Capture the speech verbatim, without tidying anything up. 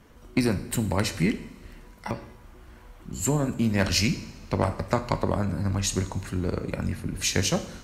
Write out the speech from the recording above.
إذا zum Beispiel Sonnenenergie طبعا الطاقة، طبعا أنا ما يشبه لكم في يعني في الشاشة